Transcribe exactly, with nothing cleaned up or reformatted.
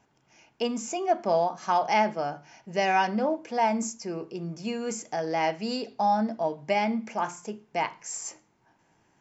In Singapore, however, there are no plans to induce a levy on or ban plastic bags